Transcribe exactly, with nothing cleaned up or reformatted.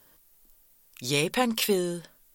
Japankvæde